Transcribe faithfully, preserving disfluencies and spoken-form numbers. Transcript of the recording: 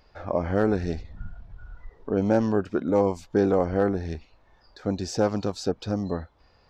O'Herlihy. Remembered with love, Bill O'Herlihy. twenty-seventh of September